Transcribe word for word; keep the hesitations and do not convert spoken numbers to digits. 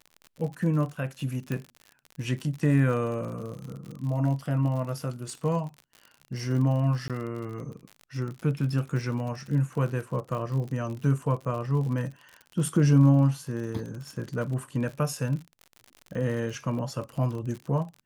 aucune autre activité. J'ai quitté euh, mon entraînement à la salle de sport. Je mange, euh, je peux te dire que je mange une fois, des fois par jour, bien deux fois par jour, mais tout ce que je mange, c'est, c'est de la bouffe qui n'est pas saine. Et je commence à prendre du poids.